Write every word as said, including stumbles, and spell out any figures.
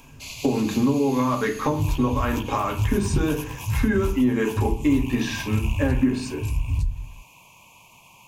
Und Nora bekommt noch ein paar Küsse für ihre poetischen Ergüsse.